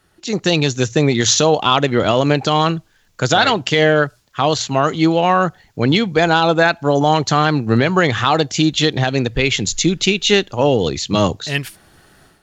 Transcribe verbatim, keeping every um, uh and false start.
thing is the thing that you're so out of your element on, because right. I don't care how smart you are. When you've been out of that for a long time, remembering how to teach it and having the patience to teach it, holy smokes. And